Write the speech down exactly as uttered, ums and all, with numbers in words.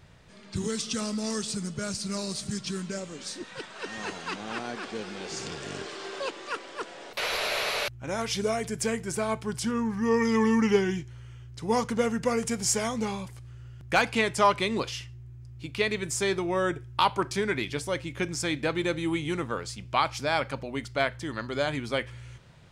To wish John Morrison the best in all his future endeavors. Oh, my goodness. I'd actually like to take this opportunity to welcome everybody to the Sound Off. Guy can't talk English. He can't even say the word opportunity, just like he couldn't say W W E Universe. He botched that a couple weeks back, too. Remember that? He was like,